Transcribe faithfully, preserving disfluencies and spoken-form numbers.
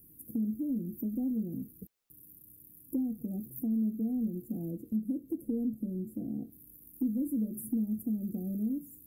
Campaign for governor. Doug left Farmer Brown in charge and hit the campaign trail. He visited small-town diners,